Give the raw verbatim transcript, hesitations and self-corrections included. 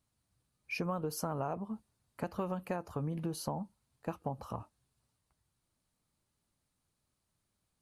Chemin de Saint-Labre, quatre-vingt-quatre mille deux cents Carpentras